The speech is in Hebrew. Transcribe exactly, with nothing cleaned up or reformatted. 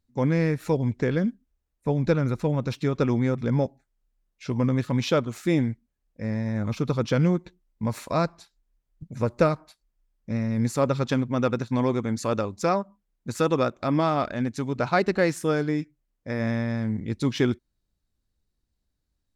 בונה פורום תלם, פורום תלם זה פורום התשתיות הלאומיות למו"פ, שהוא בנו מחמישה גופים, רשות החדשנות, מפא"ת, ות"ת, משרד החדשנות מדע וטכנולוגיה במשרד האוצר, בסדר, בהתאמה נציגות ההייטק הישראלי, ייצוג של